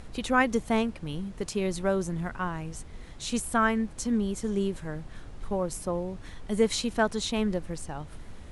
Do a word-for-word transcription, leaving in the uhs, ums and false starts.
She tried to thank me, the tears rose in her eyes. She signed to me to leave her, poor soul, as if she felt ashamed of herself.